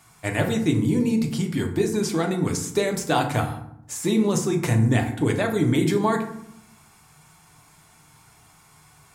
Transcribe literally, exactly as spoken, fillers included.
and everything you need to keep your business running with Stamps dot com. Seamlessly connect with every major market